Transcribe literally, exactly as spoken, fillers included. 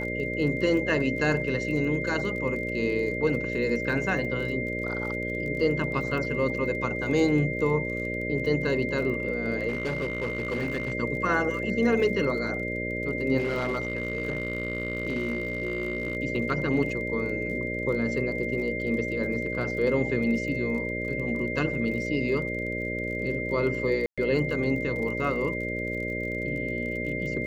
intenta evitar que le asignen un caso porque, bueno, prefiere descansar, entonces intenta pasárselo a otro departamento, intenta evitar uh, el caso porque comenta que está ocupado y finalmente lo agarra. No tenía nada más que hacer y, y se impacta mucho con, con la escena que tiene que investigar en este caso. Era un feminicidio, era un brutal feminicidio, el cual fue violentamente abordado y, y, y se